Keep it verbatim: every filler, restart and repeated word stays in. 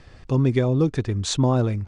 Don Miguel looked at him, smiling.